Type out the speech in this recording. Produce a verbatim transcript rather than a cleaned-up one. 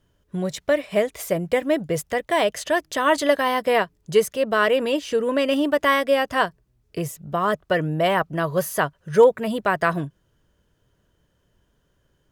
मुझ पर health centre में बिस्तर का एक्स्ट्रा चार्ज लगाया गया जिसके बारे में शुरू में नहीं बताया गया था। इस बात पर मैं अपना गुस्सा रोक नहीं पाता हूँ।